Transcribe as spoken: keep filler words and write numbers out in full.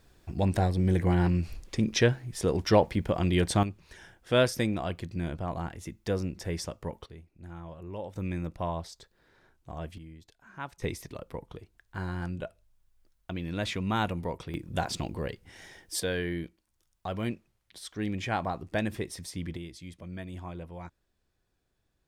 one thousand milligram tincture. It's a little drop you put under your tongue. First thing that I could note about that is it doesn't taste like broccoli. Now, a lot of them in the past that I've used have tasted like broccoli. And, I mean, unless you're mad on broccoli, that's not great. So, I won't scream and shout about the benefits of C B D. It's used by many high-level athletes.